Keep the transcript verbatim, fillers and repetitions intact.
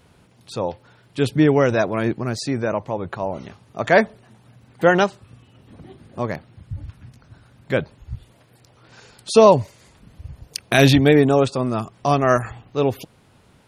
So just be aware of that. When I when I see that, I'll probably call on you. Okay? Fair enough? Okay. Good. So, as you maybe noticed on the on our little